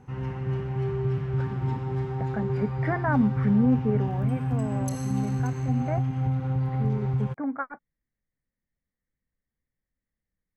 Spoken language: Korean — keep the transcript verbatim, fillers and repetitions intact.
약간 베트남 분위기로 해서 있는 카페인데 그 보통 카페